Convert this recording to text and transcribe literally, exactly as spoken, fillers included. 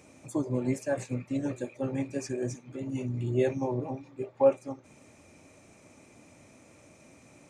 Un futbolista argentino que actualmente se desempeña en Guillermo Brown de Puerto Montt.